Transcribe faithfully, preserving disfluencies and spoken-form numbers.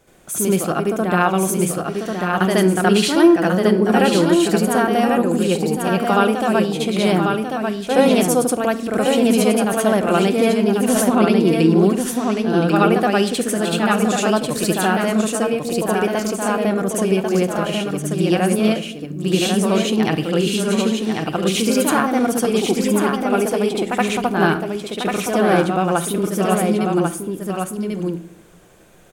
smysl, aby to dávalo smysl. A ten, ta myšlenka na ten úhradu čtyřicátého roku věku je kvalita vajíček žen. To je něco, co platí pro všechny ženy na celé planetě, nikdo z toho není vyjmut. Kvalita vajíček se začíná zhoršovat po třicátém roce věku, po třicátém roce věku je to ještě výrazně vyšší zhoršení a rychlejší zhoršení. A po čtyřicátém roce věku je kvalita vajíček tak špatná, že prostě léčba vlastní se vlastními buňkami